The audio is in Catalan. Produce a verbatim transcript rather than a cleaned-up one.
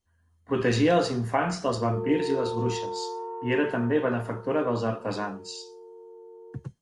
Protegia els infants dels vampirs i les bruixes, i era també benefactora dels artesans.